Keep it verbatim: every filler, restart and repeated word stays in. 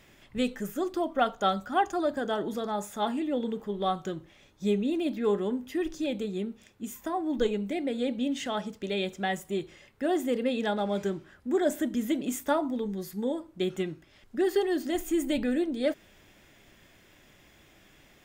Ve Kızıl Toprak'tan Kartal'a kadar uzanan sahil yolunu kullandım. Yemin ediyorum Türkiye'deyim, İstanbul'dayım demeye bin şahit bile yetmezdi. Gözlerime inanamadım. Burası bizim İstanbul'umuz mu dedim. Gözünüzle siz de görün diye